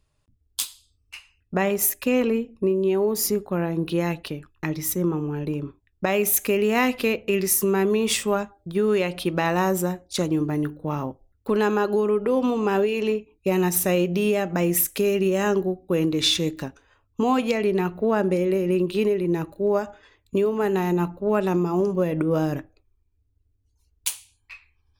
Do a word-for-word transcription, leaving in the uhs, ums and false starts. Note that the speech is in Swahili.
Baiskeli ni nyeusi kwa rangi yake, alisema mwalimu. Baiskeli yake ilisimamishwa juu ya kibaraza cha nyumbani kwao. Kuna magurudumu mawili yanasaidia baiskeli yangu kuendesheka. Moja linakuwa mbele, lingine linakuwa nyuma na yanakuwa na maumbo ya duara.